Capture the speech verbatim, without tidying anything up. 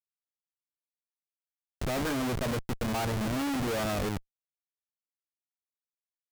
Sabe onde estava se marinhando a